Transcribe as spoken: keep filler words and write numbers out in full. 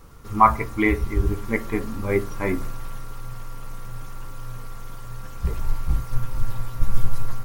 The marketplace is reflected by its size.